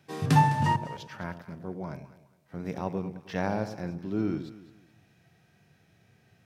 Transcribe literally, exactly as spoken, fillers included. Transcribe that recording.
That was track number one from the album Jazz and Blues.